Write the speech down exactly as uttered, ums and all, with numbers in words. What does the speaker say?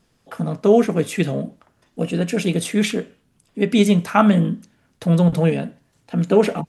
可能都是会趋同。我觉得这是一个趋势，因为毕竟他们同宗同源，他们都是昂